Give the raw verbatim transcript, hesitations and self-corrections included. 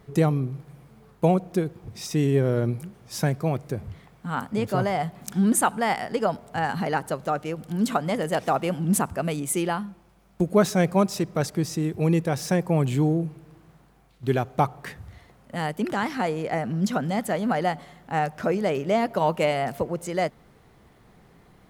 Le terme ponte, c'est euh, cinquante. 啊，呢個咧五十咧，呢個誒係啦，就代表五旬咧，就即係代表五十咁嘅意思啦。Pourquoi cinquante? C'est parce que c'est on est à cinquante jours de la Pâque. 誒點解係誒五旬咧？就係因為咧誒距離呢一個嘅復活節咧